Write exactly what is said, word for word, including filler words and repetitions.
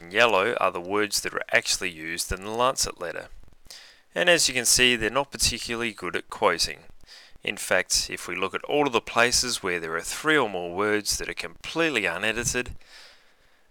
In yellow are the words that are actually used in the Lancet letter. And as you can see, they're not particularly good at quoting. In fact, if we look at all of the places where there are three or more words that are completely unedited,